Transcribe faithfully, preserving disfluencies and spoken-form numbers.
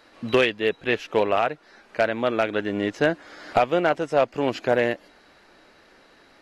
doi de preșcolari care merg la grădiniță, având atâția prunși care